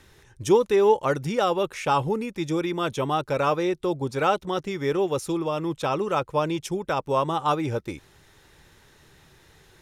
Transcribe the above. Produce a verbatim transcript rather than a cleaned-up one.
જો તેઓ અડધી આવક શાહુની તિજોરીમાં જમા કરાવે તો ગુજરાતમાંથી વેરો વસૂલવાનું ચાલુ રાખવાની છૂટ આપવામાં આવી હતી.